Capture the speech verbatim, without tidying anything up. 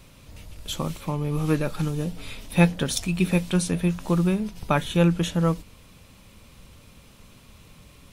Short form এভাবে দেখানো যায়। ফ্যাক্টরস, কি কি ফ্যাক্টরস এফেক্ট করবে? Partial pressure of